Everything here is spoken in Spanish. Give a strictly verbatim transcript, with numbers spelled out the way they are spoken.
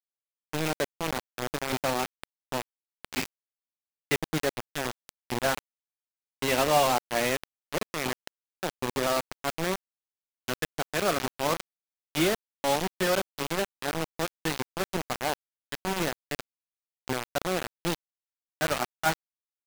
una persona que no comentaba he llegado a caer bueno, he llegado a tomarme no te exagero, a lo mejor diez o once horas seguidas quedarme fuerte y no sin parar. Es muy así. Levantarme de aquí. Claro, hasta